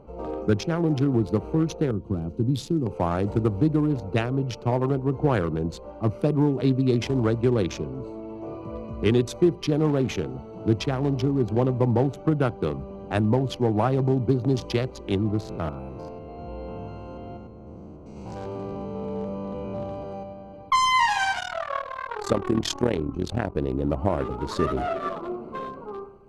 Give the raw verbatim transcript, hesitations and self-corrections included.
The Challenger was the first aircraft to be certified to the vigorous damage-tolerant requirements of federal aviation regulations. In its fifth generation, the Challenger is one of the most productive and most reliable business jets in the skies. Something strange is happening in the heart of the city.